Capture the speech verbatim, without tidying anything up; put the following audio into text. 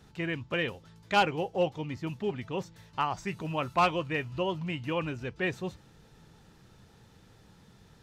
cualquier empleo, cargo o comisión públicos, así como al pago de dos millones de pesos